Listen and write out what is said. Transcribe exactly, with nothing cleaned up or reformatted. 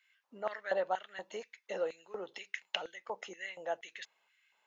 Nor bere barnetik edo ingurutik taldeko kideengatik.